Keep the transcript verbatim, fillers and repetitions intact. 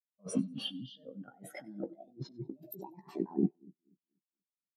aus Nische oder Eiskanne oder ähnlichem, lässt sich eine Rasse bauen.